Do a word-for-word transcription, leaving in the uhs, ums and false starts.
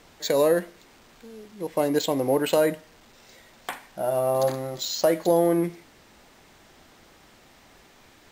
X L R. You'll find this on the motor side. Um, Cyclone.